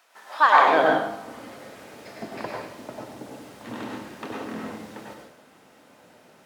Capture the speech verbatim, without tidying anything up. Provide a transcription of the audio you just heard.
快乐。